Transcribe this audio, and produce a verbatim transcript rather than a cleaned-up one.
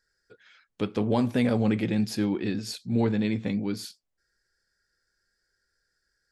But the one thing I want to get into is more than anything was